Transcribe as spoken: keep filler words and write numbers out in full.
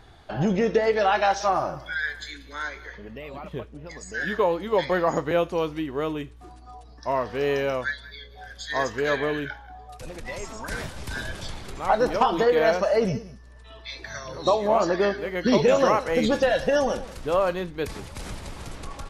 You get David, I got Sean. You go, you gonna bring Arvell towards me, really? Arvell, Arvell, really? I just popped David ass for eighty. Don't run, nigga. Nigga, he healing. His bitch ass healing. Duh, and his bitches.